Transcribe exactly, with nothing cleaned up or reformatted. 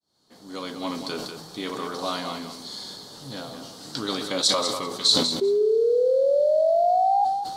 Really wanted to be able to rely on yeah, really fast autofocus.